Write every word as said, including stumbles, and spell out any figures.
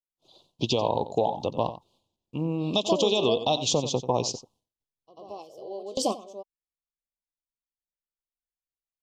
比较广的吧。嗯，那除周杰伦啊，你说你说，不好意思。哦，不好意思，我我就想说。